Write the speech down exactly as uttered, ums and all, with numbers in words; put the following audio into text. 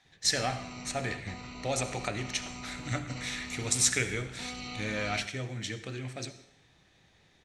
sei lá, sabe, pós-apocalíptico que você descreveu. É, acho que algum dia poderiam fazer